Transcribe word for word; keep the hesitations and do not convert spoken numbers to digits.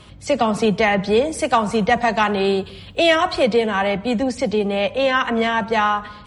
စစ်ကောင်စီတပ်အပြင်စစ်ကောင်စီတပ်ဖက်ကနေအင်အားဖြည့်တင်းလာတဲ့ပြည်သူစစ်တွေနဲ့အင်အားအများအပြား